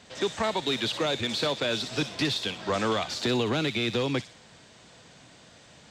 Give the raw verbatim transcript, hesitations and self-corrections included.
He'll probably describe himself as the distant runner-up. Still a renegade, though.